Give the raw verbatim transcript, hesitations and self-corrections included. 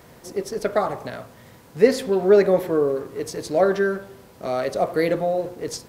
It's, it's a product now. This, we're really going for, it's, it's larger, uh, it's upgradable, it's